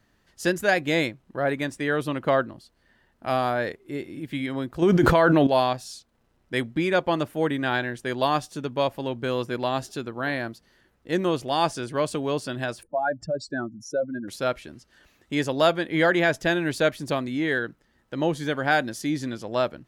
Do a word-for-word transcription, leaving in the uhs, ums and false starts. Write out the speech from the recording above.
since that game, right, against the Arizona Cardinals. Uh, if you include the Cardinal loss, they beat up on the 49ers. They lost to the Buffalo Bills. They lost to the Rams. In those losses, Russell Wilson has five touchdowns and seven interceptions. He has eleven. He already has ten interceptions on the year. The most he's ever had in a season is eleven.